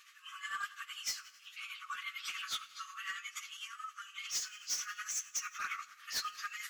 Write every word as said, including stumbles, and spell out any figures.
Nada más para eso. El lugar en el que resultó gravemente herido don Nelson Salas Chaparro, presuntamente